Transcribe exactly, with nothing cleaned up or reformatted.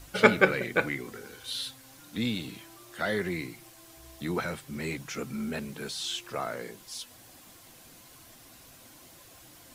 Keyblade wielders, Lee, Kairi, you have made tremendous strides.